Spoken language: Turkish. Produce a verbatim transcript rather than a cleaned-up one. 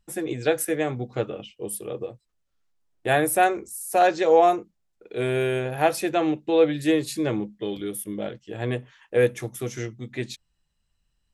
senin idrak seviyen bu kadar o sırada. Yani sen sadece o an e, her şeyden mutlu olabileceğin için de mutlu oluyorsun belki. Hani evet çok zor çocukluk